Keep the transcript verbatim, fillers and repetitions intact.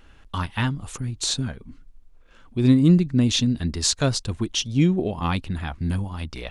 I am afraid so, with an indignation and disgust of which you or I can have no idea.